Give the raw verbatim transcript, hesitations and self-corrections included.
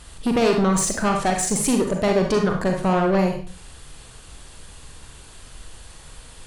He bade Master Carfax to see that the beggar did not go far away.